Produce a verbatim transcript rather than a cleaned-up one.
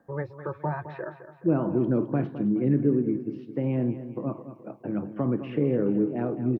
risk for fracture. Well, there's no question. The inability to stand, from, you know, from a chair without using